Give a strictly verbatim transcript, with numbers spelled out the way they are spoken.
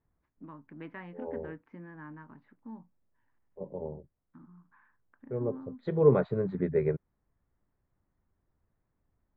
뭐 이렇게 매장이 그렇게 어, 넓지는 않아가지고 어, 어. 어, 그래서 그러면 겉집으로 마시는 집이 되겠네.